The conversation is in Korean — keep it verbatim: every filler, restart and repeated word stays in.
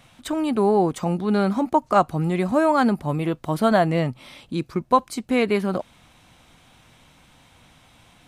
총리도 정부는 헌법과 법률이 허용하는 범위를 벗어나는 이 불법 집회에 대해서는